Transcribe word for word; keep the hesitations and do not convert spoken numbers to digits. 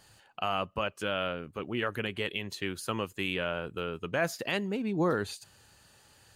Uh, but uh, but we are going to get into some of the uh, the the best and maybe worst